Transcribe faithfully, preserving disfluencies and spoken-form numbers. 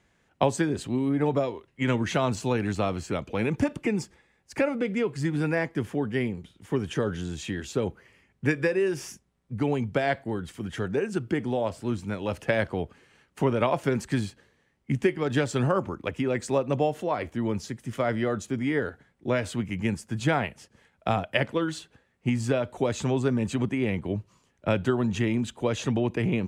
I'll say this. We know about, you know, Rashawn Slater's obviously not playing. And Pipkins, it's kind of a big deal because he was inactive four games for the Chargers this year. So that that is going backwards for the Chargers. That is a big loss, losing that left tackle for that offense, because you think about Justin Herbert. Like, he likes letting the ball fly. Threw one sixty-five yards through the air last week against the Giants. Uh, Eckler's, he's uh, questionable, as I mentioned, with the ankle. Uh, Derwin James, questionable with the hamstring.